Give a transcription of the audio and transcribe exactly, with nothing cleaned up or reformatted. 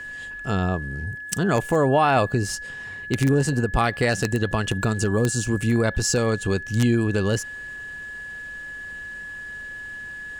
um, I don't know, for a while, because if you listen to the podcast, I did a bunch of Guns N' Roses review episodes with you, the list.